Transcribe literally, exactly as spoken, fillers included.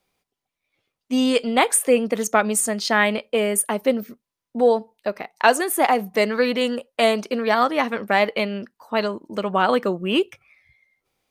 The next thing that has brought me sunshine is I've been r well, okay, I was gonna say I've been reading, and in reality, I haven't read in quite a little while, like a week.